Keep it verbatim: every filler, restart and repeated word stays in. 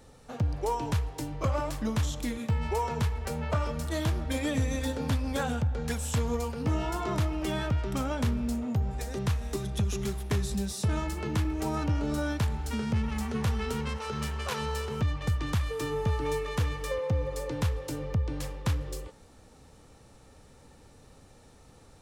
Людські обними меня, я все равно не пойму. Идешь как в песне Someone Like You.